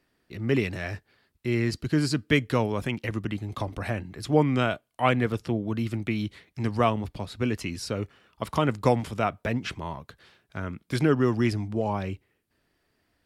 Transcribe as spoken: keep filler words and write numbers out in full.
a millionaire is because it's a big goal I think everybody can comprehend. It's one that I never thought would even be in the realm of possibilities. So I've kind of gone for that benchmark. Um, there's no real reason why